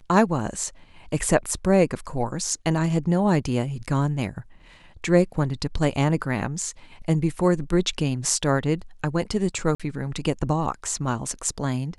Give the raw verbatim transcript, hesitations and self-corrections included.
I was, except Sprague, of course, and I had no idea he'd gone there. Drake wanted to play anagrams, and before the bridge game started, I went to the trophy room to get the box, Miles explained.